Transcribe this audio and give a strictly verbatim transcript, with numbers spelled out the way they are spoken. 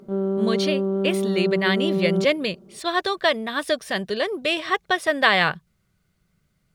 मुझे इस लेबनानी व्यंजन में स्वादों का नाजुक संतुलन बेहद पसंद आया।